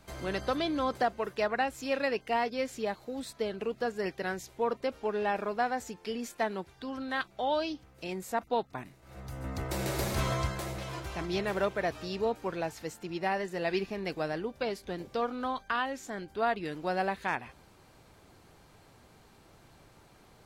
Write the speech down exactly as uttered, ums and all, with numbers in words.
Bueno, tomen nota porque habrá cierre de calles y ajuste en rutas del transporte por la rodada ciclista nocturna hoy en Zapopan. También habrá operativo por las festividades de la Virgen de Guadalupe, esto en torno al santuario en Guadalajara.